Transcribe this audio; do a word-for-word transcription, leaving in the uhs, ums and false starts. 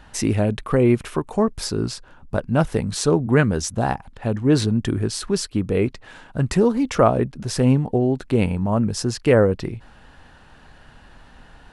He had craved for corpses, but nothing so grim as that had risen to his whiskey bait until he tried the same old game on Missus Garrity.